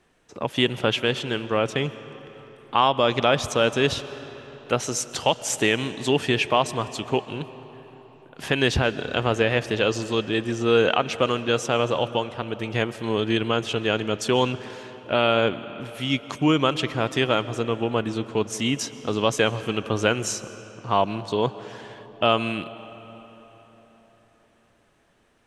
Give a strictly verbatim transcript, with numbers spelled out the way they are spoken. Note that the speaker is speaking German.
Auf jeden Fall Schwächen im Writing, aber gleichzeitig, dass es trotzdem so viel Spaß macht zu gucken, finde ich halt einfach sehr heftig. Also so die, diese Anspannung, die das teilweise aufbauen kann mit den Kämpfen, oder wie du meinst schon, die Animationen, äh, wie cool manche Charaktere einfach sind, obwohl man die so kurz sieht, also was sie einfach für eine Präsenz haben, so. Ähm,